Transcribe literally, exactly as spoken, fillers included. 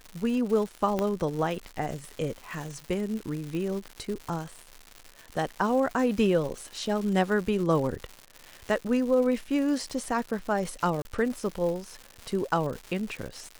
We will follow the light as it has been revealed to us, that our ideals shall never be lowered, that we will refuse to sacrifice our principles to our interests,